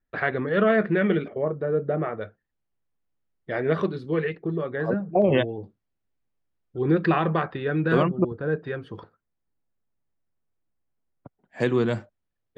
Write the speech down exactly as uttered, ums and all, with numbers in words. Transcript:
حاجه، ما ايه رايك نعمل الحوار ده ده, ده مع ده؟ يعني ناخد اسبوع العيد كله اجازه اه يعني. و... ونطلع اربع ايام طب انا دهب ممكن- وثلاث ايام سخنه. حلو ده.